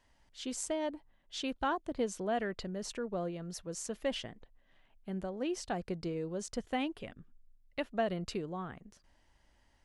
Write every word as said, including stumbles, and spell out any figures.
She said she thought that his letter to Mister Williams was sufficient, and the least I could do was to thank him, if but in two lines.